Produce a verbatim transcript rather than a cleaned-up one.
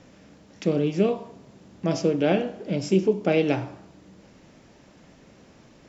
Chorizo Masoor Dal and Seafood Paella